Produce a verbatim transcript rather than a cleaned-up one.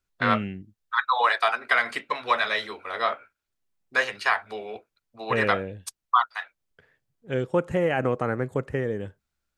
นะครับอาร์โดเนี่ยตอนนั้นกำลังคิดประมวลอะไรอยู่แล้วก็ได้เห็นฉากบูบูเอที่แบบอมันนะเออโคตรเท่อาโนตอนนั้นแม่งโคตรเท่เลยนะ